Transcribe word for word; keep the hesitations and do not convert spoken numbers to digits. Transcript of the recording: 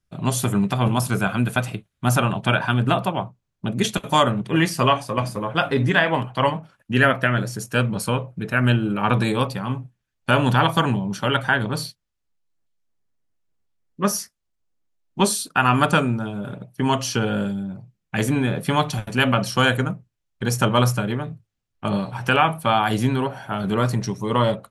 نص في المنتخب المصري زي حمدي فتحي مثلا او طارق حامد؟ لا طبعا. ما تجيش تقارن وتقول لي صلاح صلاح صلاح، لا، دي لعيبه محترمه، دي لعيبه بتعمل اسيستات، باصات، بتعمل عرضيات يا عم، فاهم؟ وتعالى قارنه، مش هقول لك حاجه. بس بس بص انا عامه، آه، في ماتش، آه، عايزين في ماتش هيتلعب بعد شويه كده، كريستال بالاس تقريبا، اه هتلعب، فعايزين نروح آه، دلوقتي نشوفه، ايه رايك؟